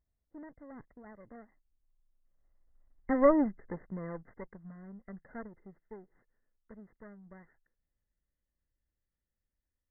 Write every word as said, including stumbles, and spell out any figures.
He meant to lock the outer door. I raised the snailed stick of mine and cut at his face, but he sprang back.